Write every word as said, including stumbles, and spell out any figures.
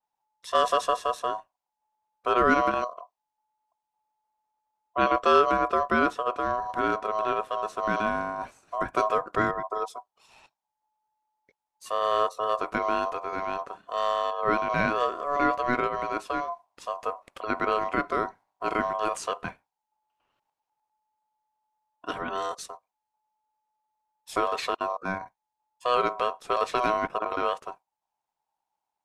Sí, sí, sí, sí, sí. Pero, pero, pero... Pero no te, no te impide eso, no te impide terminar el fin de semana bastante ocupado y todo eso. Sí, sí, totalmente, totalmente. Ah, bueno, nada, ahora también recomendación. Santa, celebrar un reto a reunir sana. Es verdad eso. Suele ser, eh, sobre todo, suele ser de mi familia basta.